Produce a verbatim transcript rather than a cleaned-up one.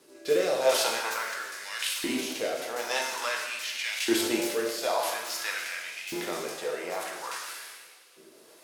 Today I'll have some introductory remarks for each chapter, and then let each chapter speak for itself instead of having any commentary afterward.